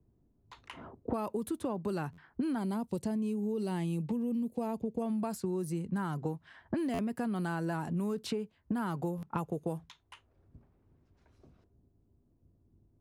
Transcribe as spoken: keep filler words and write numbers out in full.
Kwa ụtụtụ ọbụla, nna na-apụta n'ihu ụlọ anyị buru nnukwu akwụkwọ mgbasa ozi na-agụ. Nna Emeka nọ n'ala n'oche na-agụ akwụkwọ.